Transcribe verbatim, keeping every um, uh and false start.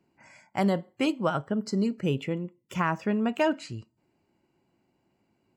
And a big welcome to new patron Catherine Magauchi.